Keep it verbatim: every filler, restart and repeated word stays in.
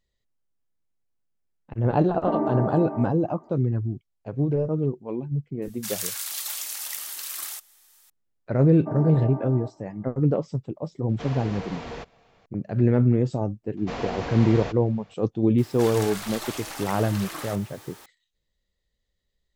انا مقلق انا مقلق مقلق اكتر من ابوه. ابوه ده راجل والله ممكن يوديك داهيه. راجل راجل غريب قوي يا اسطى، يعني الراجل ده اصلا في الاصل هو مشجع لمدريد من قبل ما ابنه يصعد البتاع، وكان بيروح لهم ماتشات وليه صور وهو ماسك العلم وبتاع ومش عارف ايه.